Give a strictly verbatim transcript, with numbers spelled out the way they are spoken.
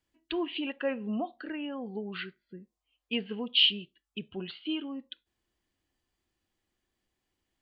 туфелькой в мокрые лужицы, и звучит, и пульсирует